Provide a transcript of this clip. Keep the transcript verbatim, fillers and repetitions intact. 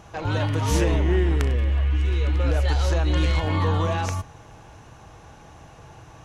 레프잼 레프잼 일본도 랩